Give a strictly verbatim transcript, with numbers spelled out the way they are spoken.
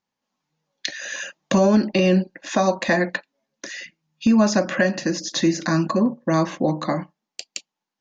Born in Falkirk, he was apprenticed to his uncle, Ralph Walker.